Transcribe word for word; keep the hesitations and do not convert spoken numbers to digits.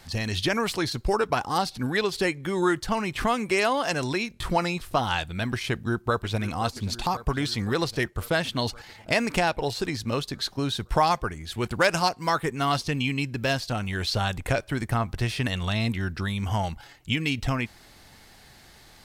and is generously supported by Austin real estate guru Tony Trungale and Elite twenty-five, a membership group representing Austin's top producing real estate professionals and the capital city's most exclusive properties. With the red-hot market in Austin, you need the best on your side to cut through the competition and land your dream home. You need Tony